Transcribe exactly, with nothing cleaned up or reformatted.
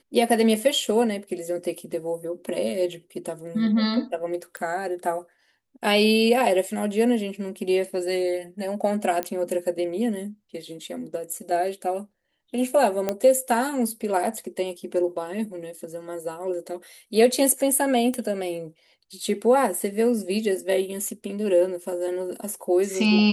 E a academia fechou, né? Porque eles iam ter que devolver o prédio, porque tava, um- Uhum. tava muito caro e tal. Aí, ah, era final de ano, a gente não queria fazer nenhum contrato em outra academia, né? Que a gente ia mudar de cidade e tal. A gente falou, ah, vamos testar uns pilates que tem aqui pelo bairro, né? Fazer umas aulas e tal. E eu tinha esse pensamento também, de tipo, ah, você vê os vídeos, as velhinhas se pendurando, fazendo as coisas lá. Sim,